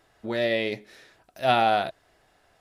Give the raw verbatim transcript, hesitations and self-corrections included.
way. Uh,